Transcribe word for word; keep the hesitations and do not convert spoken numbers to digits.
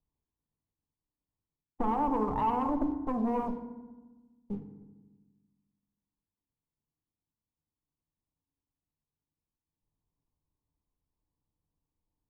Sério? É, tipo,